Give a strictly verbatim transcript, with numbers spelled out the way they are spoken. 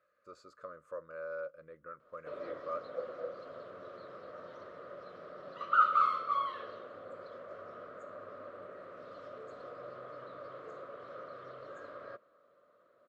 this is coming from a, an ignorant point of view, but